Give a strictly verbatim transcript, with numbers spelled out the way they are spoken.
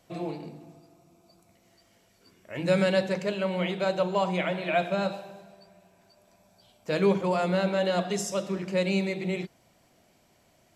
عندما نتكلم عباد الله عن العفاف تلوح أمامنا قصة الكريم بن